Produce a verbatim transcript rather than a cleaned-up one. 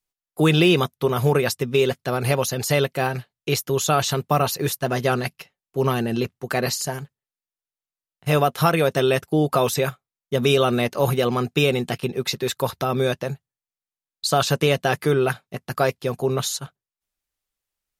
Kuin liimattuna hurjasti viilettävän hevosen selkään istuu Sashan paras ystävä Janek, punainen lippu kädessään. He ovat harjoitelleet kuukausia ja viilanneet ohjelman pienintäkin yksityiskohtaa myöten. Sasha tietää kyllä, että kaikki on kunnossa.